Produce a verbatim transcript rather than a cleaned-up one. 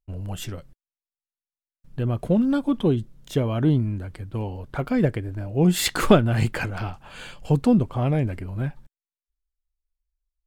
面白い。で、まあこんなこと言っちゃ悪いんだけど、高いだけでね、美味しくはないから、ほとんど買わないんだけどね。